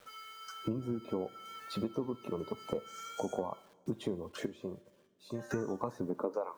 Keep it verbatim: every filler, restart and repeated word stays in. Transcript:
ヒンズー教、チベット仏教にとってここは宇宙の中心、神聖を犯すべからざる